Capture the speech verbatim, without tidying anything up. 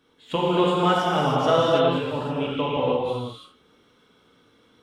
Son los más avanzados de los ornitópodos.